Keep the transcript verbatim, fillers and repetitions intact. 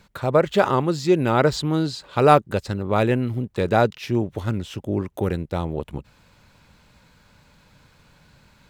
خبر چھےٚ آمٕژ زِ نارس منٛز ہلاک گژھَن والٮ۪ن ہُنٛد تعداد چھُ وُہَن سکوٗل کورٮ۪ن تام ووتمُت۔